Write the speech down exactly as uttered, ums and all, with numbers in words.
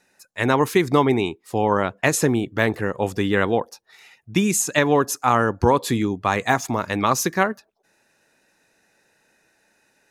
And our fifth nominee for uh, S M E Banker of the Year award. These awards are brought to you by E F M A and MasterCard.